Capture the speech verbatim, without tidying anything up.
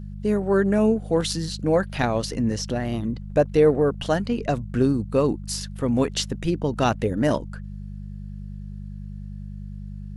There were no horses nor cows in this land, but there were plenty of blue goats from which the people got their milk.